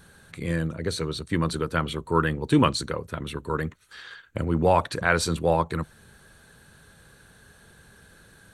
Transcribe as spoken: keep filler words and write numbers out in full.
in, I guess it was a few months ago, time was recording, well, two months ago, time was recording, and we walked Addison's Walk, and